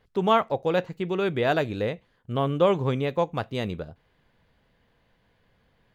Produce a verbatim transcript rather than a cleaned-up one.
তোমাৰ অকলে থাকিবলৈ বেয়া লাগিলে নন্দৰ ঘৈণীয়েকক মাতি আনিবা